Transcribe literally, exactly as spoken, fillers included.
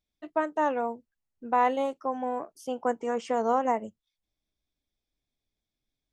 El pantalón vale como cincuenta y ocho dólares.